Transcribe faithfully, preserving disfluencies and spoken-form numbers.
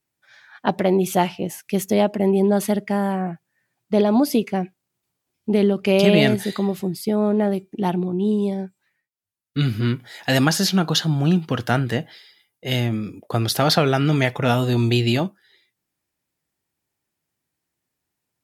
aprendizajes que estoy aprendiendo acerca de la música, de lo que Qué es, bien. de cómo funciona, de la armonía. Uh-huh. Además es una cosa muy importante. Eh, cuando estabas hablando me he acordado de un vídeo